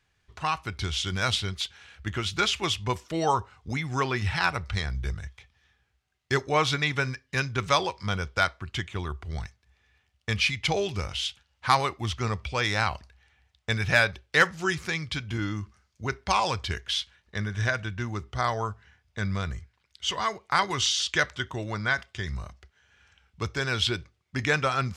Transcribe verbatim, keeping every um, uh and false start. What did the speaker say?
prophetess in essence, because this was before we really had a pandemic. It wasn't even in development at that particular point. And she told us how it was going to play out. And it had everything to do with politics, and it had to do with power and money. So I, I was skeptical when that came up. But then as it began to unfold,